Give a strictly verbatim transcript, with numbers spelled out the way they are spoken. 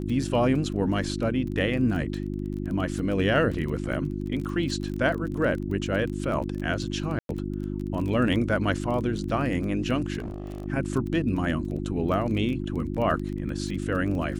These volumes were my study day and night, and my familiarity with them increased that regret which I had felt as a child on learning that my father's dying injunction had forbidden my uncle to allow me to embark in a seafaring life.